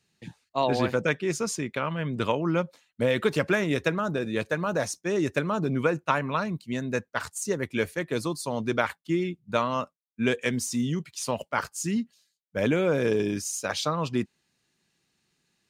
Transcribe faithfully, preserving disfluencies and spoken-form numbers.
Ah J'ai ouais. fait OK, ça, c'est quand même drôle, là. Mais écoute, il y a plein, il y a tellement de, il y a tellement d'aspects, il y a tellement de nouvelles timelines qui viennent d'être parties avec le fait qu'eux autres sont débarqués dans le M C U puis qu'ils sont repartis. Ben là, euh, ça change des